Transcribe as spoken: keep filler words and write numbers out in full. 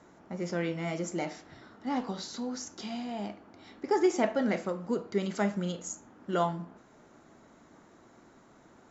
I say sorry then I just left then I got so scared because this happened like for a good twenty five minutes long